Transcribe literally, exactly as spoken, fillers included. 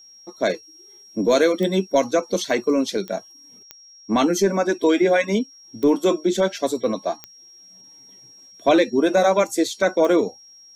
হয় গড়ে ওঠেনি পর্যাপ্ত সাইক্লোন শেল্টার, মানুষের মাঝে তৈরি হয়নি দুর্যোগ বিষয়ক সচেতনতা, ফলে ঘুরে দাঁড়াবার চেষ্টা করেও